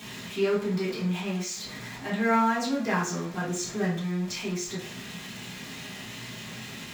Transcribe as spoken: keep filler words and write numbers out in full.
She opened it in haste, and her eyes were dazzled by the splendor and taste of